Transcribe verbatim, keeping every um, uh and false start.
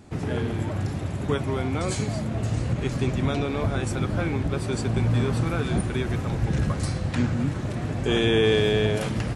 El juez Rubén Náutis, este, intimándonos a desalojar en un plazo de setenta y dos horas el predio que estamos ocupando. Uh-huh. eh,